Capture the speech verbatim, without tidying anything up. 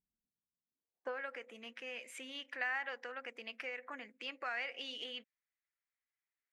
Todo lo que tiene que sí, claro, todo lo que tiene que ver con el tiempo. A ver, y y